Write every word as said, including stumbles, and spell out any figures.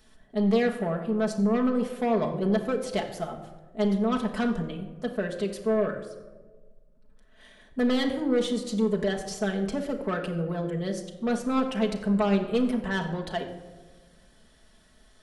and therefore he must normally follow in the footsteps of, and not accompany, the first explorers. The man who wishes to do the best scientific work in the wilderness must not try to combine incompatible type